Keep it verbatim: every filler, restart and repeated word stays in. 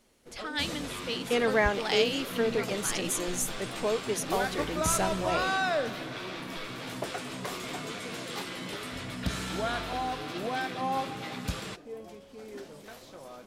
Time and space in around eighty further instances, the quote is altered in some way. Whack off, whack off.